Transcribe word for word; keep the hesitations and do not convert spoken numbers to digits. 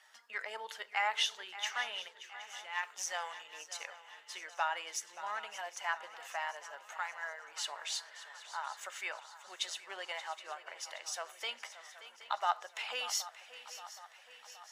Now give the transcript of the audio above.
you're able to actually train in the exact zone you need to. So your body is learning how to tap into fat as a primary resource uh, for fuel, which is really going to help you on race day. So think about the pace